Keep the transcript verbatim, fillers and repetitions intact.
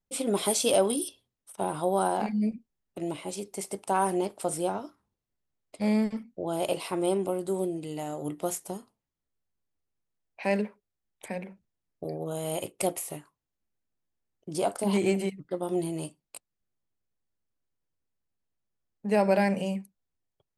في المحاشي قوي، فهو مم. المحاشي التست بتاعها هناك فظيعة. مم. والحمام برضو وال- والباستا حلو. حلو. والكبسة، دي اكتر دي حاجة ايه دي؟ بطلبها من هناك. دي عبارة عن ايه؟